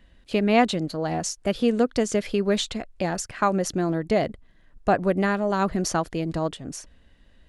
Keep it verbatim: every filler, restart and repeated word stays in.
He imagined, alas, that he looked as if he wished to ask how Miss Milner did, but would not allow himself the indulgence.